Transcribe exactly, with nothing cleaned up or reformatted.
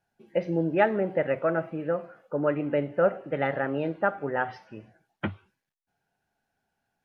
Es mundialmente reconocido como el inventor de la herramienta Pulaski.